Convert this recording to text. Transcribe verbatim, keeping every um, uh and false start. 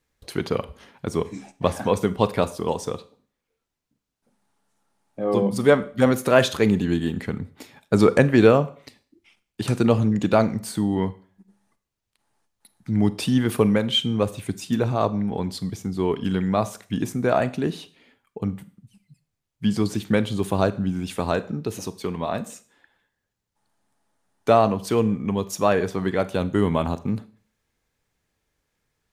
Twitter. Also, was man aus dem Podcast so raushört. So, Jo. so wir, haben, wir haben jetzt drei Stränge, die wir gehen können. Also entweder, ich hatte noch einen Gedanken zu Motive von Menschen, was die für Ziele haben und so ein bisschen so Elon Musk, wie ist denn der eigentlich? Und wieso sich Menschen so verhalten, wie sie sich verhalten. Das ist Option Nummer eins. Dann Option Nummer zwei ist, weil wir gerade Jan Böhmermann hatten.